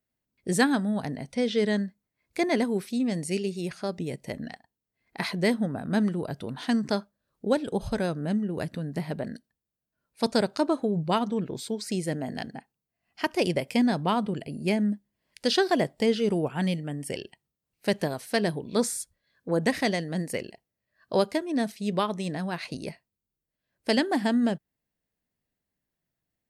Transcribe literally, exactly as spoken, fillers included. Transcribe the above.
زعموا أن تاجراً كان له في منزله خابيتان، إحداهما مملوءة حنطة والأخرى مملوءة ذهباً، فترقبه بعض اللصوص زماناً، حتى إذا كان بعض الأيام تشغل التاجر عن المنزل، فتغفله اللص ودخل المنزل وكمن في بعض نواحيه، فلما هم